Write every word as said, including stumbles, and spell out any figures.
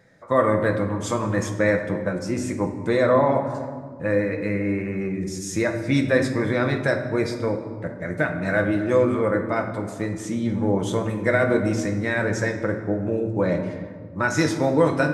D'accordo, ripeto, non sono un esperto calcistico, però eh, eh, si affida esclusivamente a questo, per carità, meraviglioso reparto offensivo, sono in grado di segnare sempre e comunque, ma si espongono